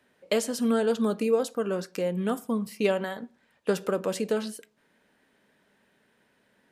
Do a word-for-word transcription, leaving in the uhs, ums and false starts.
Ese es uno de los motivos por los que no funcionan los propósitos